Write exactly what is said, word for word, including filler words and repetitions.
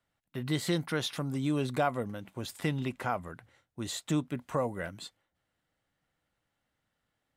The disinterest from the U S government was thinly covered with stupid programs